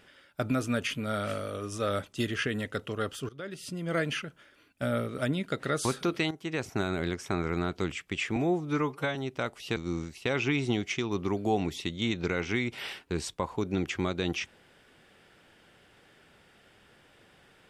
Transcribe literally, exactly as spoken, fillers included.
однозначно за те решения, которые обсуждались с ними раньше. Они как раз... Вот тут интересно, Александр Анатольевич, почему вдруг они так... Вся, вся жизнь учила другому: сиди и дрожи с походным чемоданчиком.